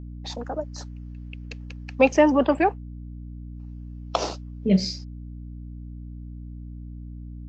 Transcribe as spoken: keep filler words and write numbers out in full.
का बच्चा. Make sense, both of you? Yes.